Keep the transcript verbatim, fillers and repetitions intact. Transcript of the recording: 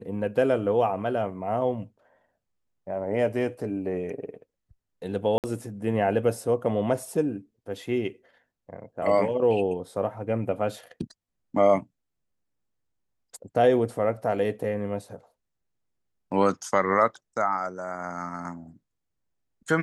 الندالة اللي هو عملها معاهم، يعني هي ديت اللي اللي بوظت الدنيا عليه. بس هو كممثل فشيء، يعني اه كأدواره صراحة جامدة فشخ. اه. طيب واتفرجت على ايه تاني مثلا؟ واتفرجت على فيلم